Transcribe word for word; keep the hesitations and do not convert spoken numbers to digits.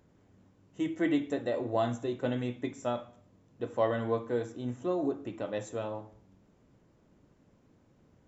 he predicted that once the economy picks up the foreign workers inflow would pick up as well